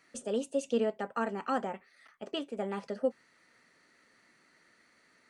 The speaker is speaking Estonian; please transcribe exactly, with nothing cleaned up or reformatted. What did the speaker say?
listis kirjutab Arne Aader, et piltidel nähtud hukk